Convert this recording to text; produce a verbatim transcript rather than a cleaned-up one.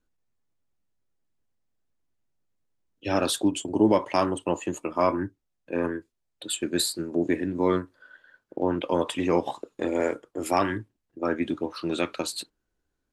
Ja, das ist gut. So ein grober Plan muss man auf jeden Fall haben, ähm, dass wir wissen, wo wir hinwollen und auch natürlich auch äh, wann, weil wie du auch schon gesagt hast,